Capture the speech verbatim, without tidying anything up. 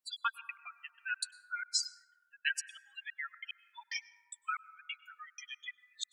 So if I think about it, the master class, and that's going to limit your range of motion. So what I would encourage you to do is to